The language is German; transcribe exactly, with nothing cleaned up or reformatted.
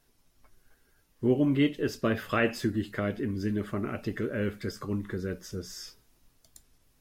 Worum geht es bei Freizügigkeit im Sinne von Artikel elf des Grundgesetzes?